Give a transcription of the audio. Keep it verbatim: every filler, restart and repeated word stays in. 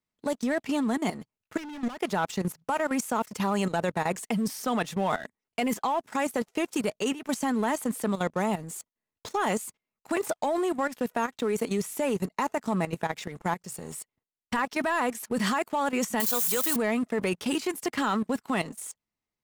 like European linen, premium luggage options, buttery soft Italian leather bags, and so much more. And is all priced at fifty to eighty percent less than similar brands. Plus, Quince only works with factories that use safe and ethical manufacturing practices. Pack your bags with high-quality essentials you'll be wearing for vacations to come with Quince.